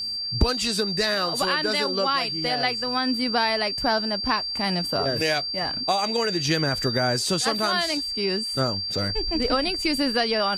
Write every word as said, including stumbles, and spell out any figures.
bunches them down so and it doesn't look white. like he They're has. like the ones you buy like twelve in a pack kind of socks. Yes. Yeah. Yeah. Uh, I'm going to the gym after, guys. So sometimes... That's not an excuse. Oh, sorry. The only excuse is that you're on